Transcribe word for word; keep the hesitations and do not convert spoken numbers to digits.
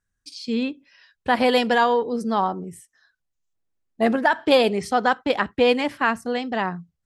Assistir para relembrar o- os nomes. Lembro da Penny, só da Pe- a Penny é fácil lembrar.